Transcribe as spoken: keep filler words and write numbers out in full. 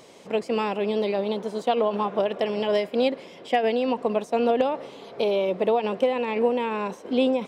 La próxima reunión del Gabinete Social lo vamos a poder terminar de definir, ya venimos conversándolo, eh, pero bueno, quedan algunas líneas